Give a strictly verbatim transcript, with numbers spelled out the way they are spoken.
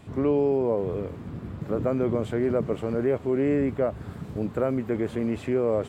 Club tratando de conseguir la personería jurídica, un trámite que se inició